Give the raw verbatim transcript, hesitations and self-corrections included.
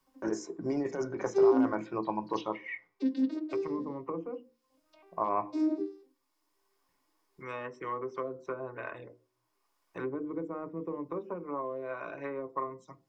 بس مين اللي فاز بكأس العالم ألفين وتمنتاشر؟ ألفين وتمنتاشر؟ اه ماشي، هو ده سؤال سهل. أيوة، اللي فاز بكأس العالم ألفين وتمنتاشر هو هي فرنسا.